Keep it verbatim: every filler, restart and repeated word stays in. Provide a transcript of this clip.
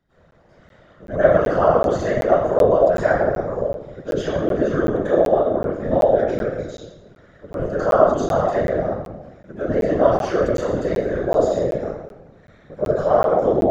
And that when the comet was taken up for a long tabernacle, the children of Israel would go onward in all their journeys. But if the comet was not taken up, then they did not journey till the day that it was taken up. For the cloud of the Lord